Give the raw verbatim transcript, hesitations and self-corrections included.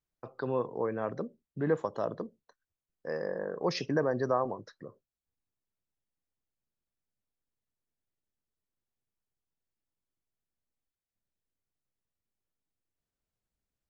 hakkımı oynardım. Blöf atardım. Ee, O şekilde bence daha mantıklı.